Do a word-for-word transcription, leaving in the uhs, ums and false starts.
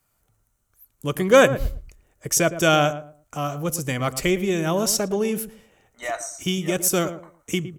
Looking good. Except, uh, uh, what's his name? Octavian Ellis, I believe. Yes. He gets a he